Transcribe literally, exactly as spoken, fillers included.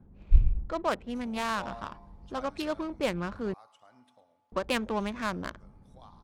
ก็บทที่มันยากอะค่ะ แล้วก็พี่ก็เพิ่งเปลี่ยนเมื่อคืน 我ก็เตรียมตัวไม่ทันน่ะ